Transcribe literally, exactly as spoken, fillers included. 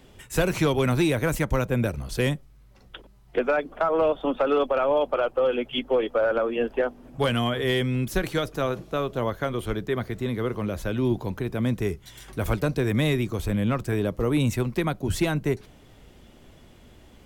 Sergio, buenos días, gracias por atendernos, ¿eh? ¿Qué tal, Carlos? Un saludo para vos, para todo el equipo y para la audiencia. Bueno, eh, Sergio ha estado trabajando sobre temas que tienen que ver con la salud, concretamente la faltante de médicos en el norte de la provincia, un tema acuciante.